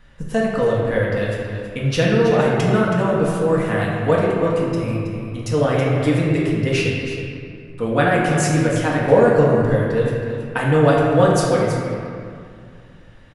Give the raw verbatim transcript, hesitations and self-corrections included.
Hypothetical imperative. In general, I do not know beforehand what it will contain until I am given the condition. But when I conceive a categorical imperative, I know at once what is